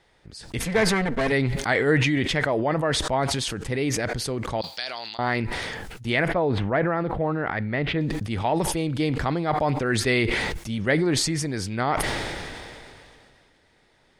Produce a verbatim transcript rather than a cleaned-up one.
If you guys are into betting, I urge you to check out one of our sponsors for today's episode called BetOnline. The N F L is right around the corner. I mentioned the Hall of Fame game coming up on Thursday. The regular season is not